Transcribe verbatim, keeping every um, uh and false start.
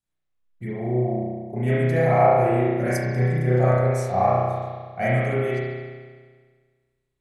Eu comia muito errado, aí parece que o tempo inteiro eu tava cansado. Aí não dormia.